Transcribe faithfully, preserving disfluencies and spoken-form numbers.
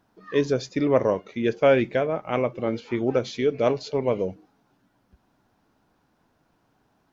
És d'estil barroc i està dedicada a la Transfiguració del Salvador.